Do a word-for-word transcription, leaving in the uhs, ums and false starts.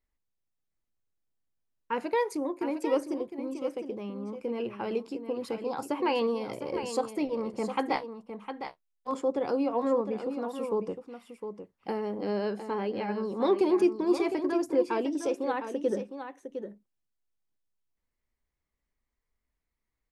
على فكرة انت ممكن على انت فكرة انت بس اللي ممكن تكوني انت شايفة بس اللي كده، يعني تكوني ممكن شايفة اللي كده، يعني حواليكي ممكن يكونوا اللي شايفين، حواليكي اصل احنا يكونوا شايفين، اصل احنا يعني الشخص يعني يعني كان الشخص حد يعني كان حد هو شاطر قوي عمره ما شاطر بيشوف قوي نفسه عمره ما شاطر. بيشوف نفسه شاطر. آه آه فيعني ممكن انت فيعني تكوني شايفة ممكن انت كده بس اللي تكوني شايفة حواليكي كده بس شايفين اللي عكس حواليكي كده. شايفين عكس كده.